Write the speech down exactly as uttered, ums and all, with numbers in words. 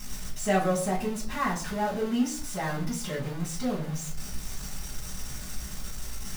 Several seconds passed without the least sound disturbing the stillness.